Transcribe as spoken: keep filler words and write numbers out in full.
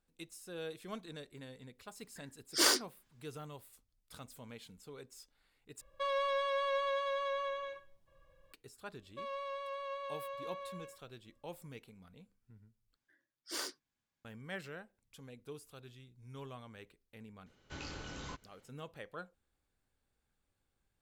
it's uh, if you want in a in a in a classic sense, it's a kind of Gazanov transformation. So it's it's a strategy of the optimal strategy of making money. Mm-hmm. By measure to make those strategy no longer make any money. Now it's in no paper.